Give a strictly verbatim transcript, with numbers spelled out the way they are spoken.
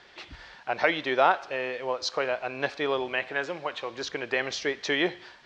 And how you do that, uh, well, it's quite a, a nifty little mechanism, which I'm just going to demonstrate to you.